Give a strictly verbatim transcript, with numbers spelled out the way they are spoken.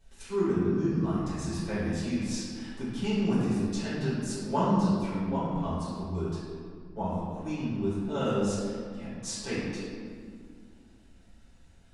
Through in the moonlight as is Fairy's use, the king with his attendants wandered through one part of the wood, while the queen with hers kept state.